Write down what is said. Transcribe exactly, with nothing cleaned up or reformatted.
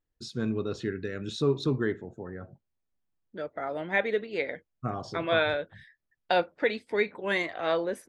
spend with us here today. I'm just so, so grateful for you. No problem. I'm happy to be here. Awesome. I'm a, a pretty frequent uh, listener